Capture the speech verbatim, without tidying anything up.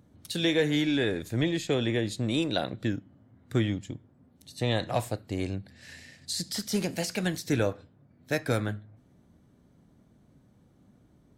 Så ligger hele familieshowet ligger i sådan en lang bid på YouTube. Så tænker jeg, nå for delen. Så, så tænker jeg, hvad skal man stille op? Hvad gør man?